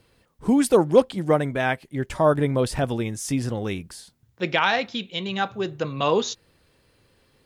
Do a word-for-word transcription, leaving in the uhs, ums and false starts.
Who's the rookie running back you're targeting most heavily in seasonal leagues? The guy I keep ending up with the most